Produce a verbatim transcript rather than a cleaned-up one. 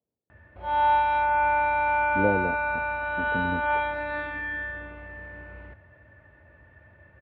لا لا ما كملت.